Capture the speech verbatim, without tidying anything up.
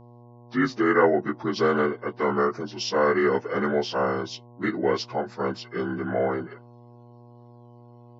These data will be presented at the American Society of Animal Science Midwest Conference in Des Moines.